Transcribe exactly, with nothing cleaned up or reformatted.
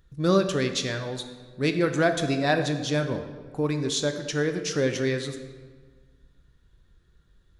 Military channels, radio direct to the Adjutant General, quoting the Secretary of the Treasury as a